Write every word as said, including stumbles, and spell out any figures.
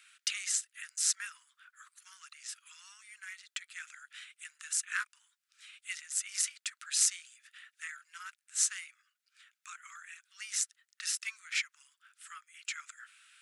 taste, and smell are qualities all united together in this apple. It is easy to perceive they are not the same, but are at least distinguishable from each other.